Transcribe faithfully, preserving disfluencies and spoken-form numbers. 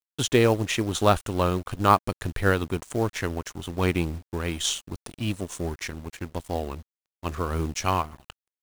Missus Dale, when she was left alone, could not but compare the good fortune which was awaiting Grace with the evil fortune which had befallen on her own child.